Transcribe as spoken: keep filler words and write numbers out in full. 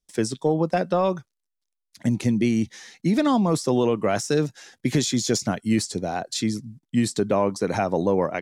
physical with that dog and can be even almost a little aggressive because she's just not used to that. She's used to dogs that have a lower